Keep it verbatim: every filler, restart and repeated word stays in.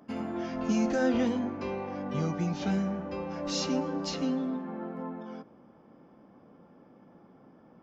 一个人有缤纷心情。